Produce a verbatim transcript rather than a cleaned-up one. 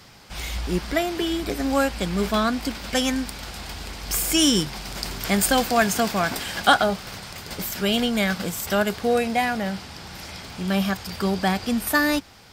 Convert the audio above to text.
If plan B doesn't work, then move on to plan C, and so forth and so forth. Uh-oh, it's raining now. It started pouring down now. You might have to go back inside.